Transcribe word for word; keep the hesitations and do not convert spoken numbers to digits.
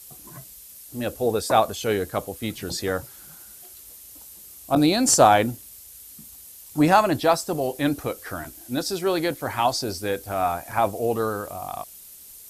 Let me pull this out to show you a couple features here. On the inside, we have an adjustable input current, and this is really good for houses that uh, have older uh,